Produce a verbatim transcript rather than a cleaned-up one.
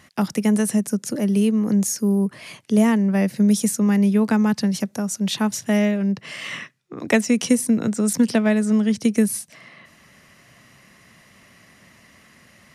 auch die ganze Zeit so zu erleben und zu lernen, weil für mich ist so meine Yogamatte und ich habe da auch so ein Schafsfell und ganz viel Kissen und so, ist mittlerweile so ein richtiges